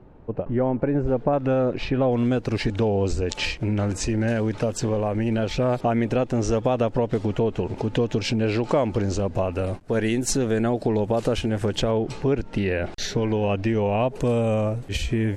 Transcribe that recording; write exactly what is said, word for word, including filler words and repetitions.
Eu am prins zăpadă și la un metru și douăzeci înălțime, uitați-vă la mine așa, am intrat în zăpadă aproape cu totul, cu totul și ne jucam prin zăpadă. Părinți veneau cu lopata și ne făceau pârtie, solo adio apă și